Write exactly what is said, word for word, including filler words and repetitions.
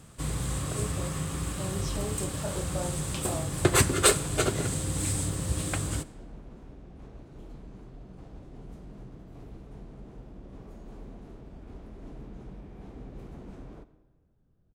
And he's trying to cut open uh,